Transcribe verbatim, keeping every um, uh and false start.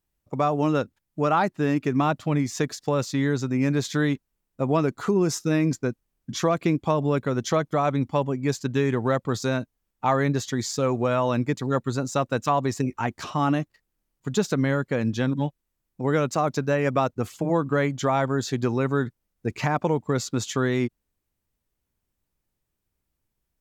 about one of the, what I think in my twenty-six plus years of the industry, of one of the coolest things that the trucking public or the truck driving public gets to do to represent our industry so well and get to represent stuff that's obviously iconic for just America in general. We're going to talk today about the four great drivers who delivered the Capitol Christmas tree.